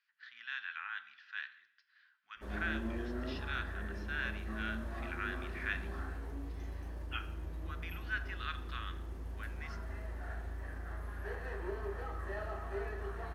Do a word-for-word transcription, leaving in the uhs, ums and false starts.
خلال العام الفائت ونحاول استشراف مسارها في العام الحالي. وبلغة الأرقام والنسب